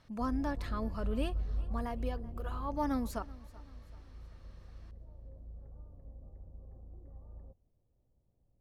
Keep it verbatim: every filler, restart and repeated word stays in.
बन्द ठाउँहरूले मलाई व्यग्र बनाउँछ।